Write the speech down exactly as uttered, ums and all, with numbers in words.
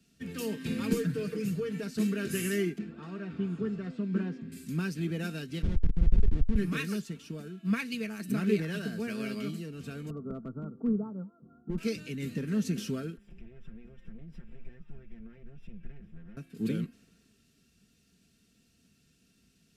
Ha vuelto cincuenta sombras de Grey, ahora cincuenta sombras más liberadas. Llega un eterno sexual. Más liberadas más todavía. liberadas. Bueno, bueno, bueno. Aquí no sabemos lo que va a pasar. Cuidado. Porque en el terreno sexual, queridos amigos, también se aplica esto de que no hay dos sin tres, ¿verdad? Uri. Sí.